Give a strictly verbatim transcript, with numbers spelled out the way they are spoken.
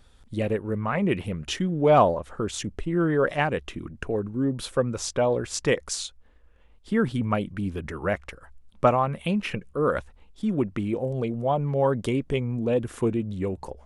Yet it reminded him too well of her superior attitude toward rubes from the stellar Styx. Here he might be the director, but on ancient Earth he would be only one more gaping lead-footed yokel.